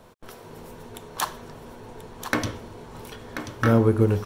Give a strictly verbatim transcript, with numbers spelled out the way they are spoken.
Now we're going to